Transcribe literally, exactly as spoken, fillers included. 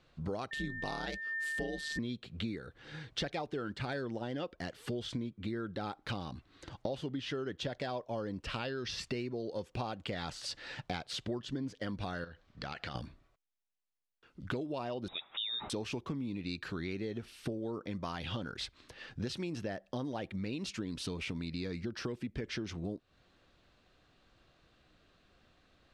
Brought to you by Full Sneak Gear. Check out their entire lineup at full sneak gear dot com. Also be sure to check out our entire stable of podcasts at sportsmans empire dot com. Go Wild is a social community created for and by hunters. This means that unlike mainstream social media, your trophy pictures won't